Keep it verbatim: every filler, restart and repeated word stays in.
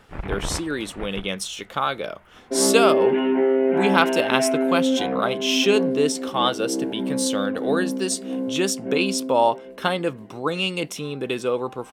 their series win against Chicago. So we have to ask the question, right? Should this cause us to be concerned, or is this just baseball kind of bringing a team that is overperforming